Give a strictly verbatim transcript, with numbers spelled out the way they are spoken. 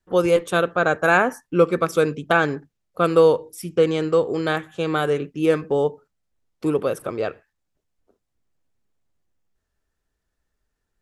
podía echar para atrás lo que pasó en Titán, cuando si teniendo una gema del tiempo, tú lo puedes cambiar.